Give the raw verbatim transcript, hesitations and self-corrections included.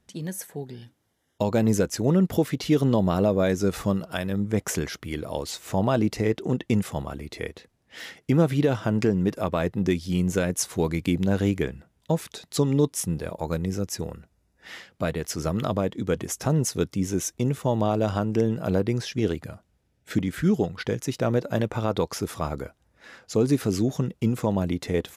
Ines Vogel. Organisationen profitieren normalerweise von einem Wechselspiel aus Formalität und Informalität. Immer wieder handeln Mitarbeitende jenseits vorgegebener Regeln, oft zum Nutzen der Organisation. Bei der Zusammenarbeit über Distanz wird dieses informale Handeln allerdings schwieriger. Für die Führung stellt sich damit eine paradoxe Frage. Soll sie versuchen, Informalität